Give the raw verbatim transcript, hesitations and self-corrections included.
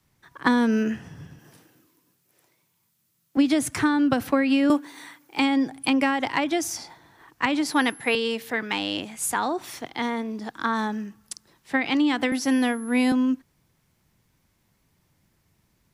Um, we just come before you, and and God, I just I just want to pray for myself and um, for any others in the room